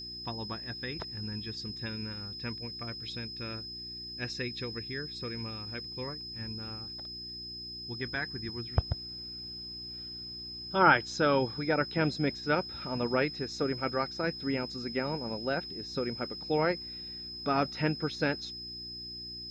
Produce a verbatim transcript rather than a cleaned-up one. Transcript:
followed by F eight, and then just some ten point five percent uh, uh, S H over here, sodium uh, hypochlorite, and uh, we'll get back with you. Alright, so we got our chems mixed up. On the right is sodium hydroxide, three ounces a gallon. On the left is sodium hypochlorite, about ten percent